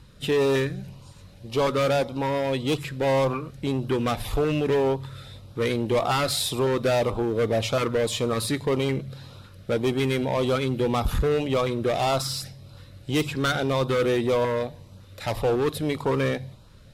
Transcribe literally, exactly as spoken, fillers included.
که جا دارد ما یک بار این دو مفهوم رو و این دو اصل رو در حقوق بشر بازشناسی کنیم و ببینیم آیا این دو مفهوم یا این دو اصل یک معنا داره یا تفاوت میکنه